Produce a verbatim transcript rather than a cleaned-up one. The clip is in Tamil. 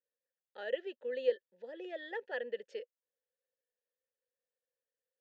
அருவி குளியல் வலியெல்லாம் பறந்துடுச்சு.